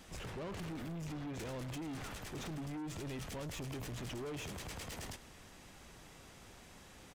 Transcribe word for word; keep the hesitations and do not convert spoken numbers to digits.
It's a relatively easy to use L M G, which can be used in a bunch of different situations.